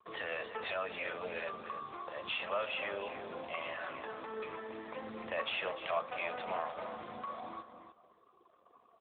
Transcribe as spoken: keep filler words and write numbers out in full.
to tell you that, that she loves you and that she'll talk to you tomorrow.